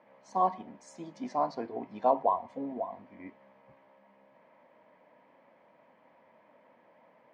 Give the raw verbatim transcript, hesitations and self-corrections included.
沙田獅子山隧道而家橫風橫雨